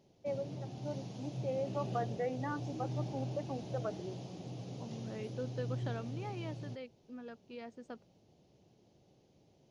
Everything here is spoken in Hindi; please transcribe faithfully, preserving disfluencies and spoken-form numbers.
टेबल में रखी और इतनी तेज वो बज गई ना कि बस वो टूटते टूटते बज गई। ओ भाई, तो तेरे को शर्म नहीं आई ऐसे देख, मतलब कि ऐसे सब